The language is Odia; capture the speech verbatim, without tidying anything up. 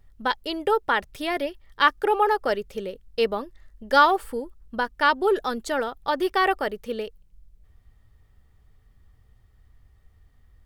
ବା ଇଣ୍ଡୋ-ପାର୍ଥିଆରେ ଆକ୍ରମଣ କରିଥିଲେ ଏବଂ ଗାଓଫୁ ବା କାବୁଲ ଅଞ୍ଚଳ ଅଧିକାର କରିଥିଲେ ।